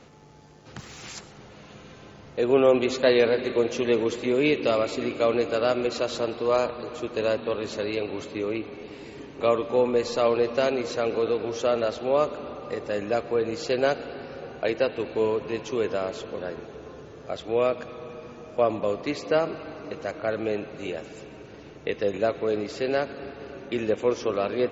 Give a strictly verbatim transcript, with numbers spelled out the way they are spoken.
Egunon Bizkaia erratiko entzule guztioi eta basilika honetara mesa santua entzutera etorri zarien guztioi. Gaurko mesa honetan izango duguzan asmoak eta hildakoen izenak aitatuko detsuetaz orain. Asmoak Juan Bautista eta Carmen Díaz. Eta hildakoen izenak Ildefonso Larrieta